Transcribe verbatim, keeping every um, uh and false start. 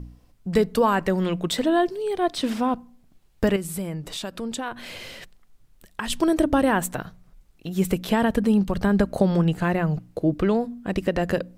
de toate unul cu celălalt, nu era ceva prezent. Și atunci aș pune întrebarea asta. Este chiar atât de importantă comunicarea în cuplu? Adică dacă